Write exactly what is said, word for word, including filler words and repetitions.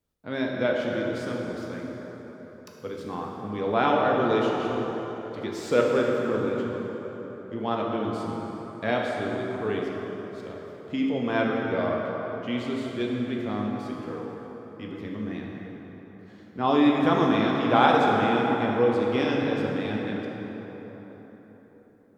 I mean, that should be the simplest thing, but it's not. When we allow our relationship to get separated from religion, we wind up doing some absolutely crazy stuff. People matter to God. Jesus didn't become a sea turtle. He became a man. Not only did he become a man, he died as a man and rose again as a man.